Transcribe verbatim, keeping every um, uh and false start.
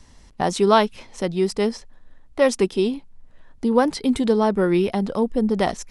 "As you like," said Eustace. "There's the key." They went into the library and opened the desk.